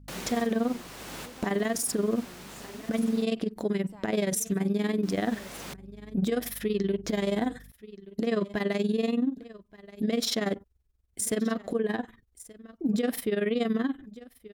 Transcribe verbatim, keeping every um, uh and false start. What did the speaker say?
Talo, Palazzo, Manieki Kume Pius Manyanja, Geoffrey Lutaya, Leo Palayeng, Mesha Semakula, Geoffrey Oriema,